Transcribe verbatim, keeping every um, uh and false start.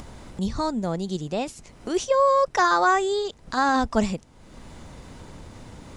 日本のおにぎりです。うひょー、かわいい。あー、これ